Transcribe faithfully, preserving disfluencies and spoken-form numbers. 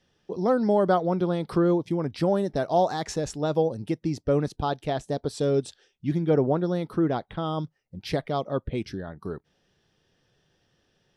Learn more about Wonderland Crew. If you want to join at that all-access level and get these bonus podcast episodes, you can go to wonderland crew dot com and check out our Patreon group.